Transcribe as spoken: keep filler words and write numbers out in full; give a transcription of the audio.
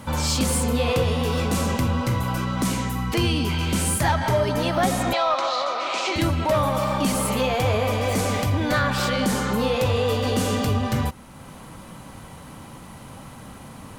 честней. Ты с собой не возьмешь любовь и свет наших дней.